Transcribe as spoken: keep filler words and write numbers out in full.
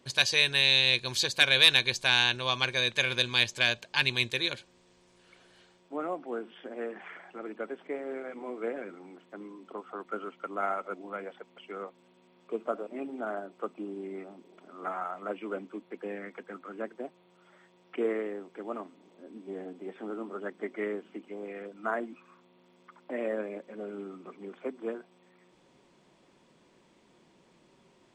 Està sent, eh, com s'està rebent aquesta nova marca de terres del Maestrat Ànima Interior? Bueno, pues, eh, la veritat és que molt bé, estem prou sorpresos per la rebuda i acceptació que està tenint, eh, tot i la, la joventut que té, que té el projecte, que, que bueno, diguéssim que és un projecte que sí que naix eh, en el dos mil setze,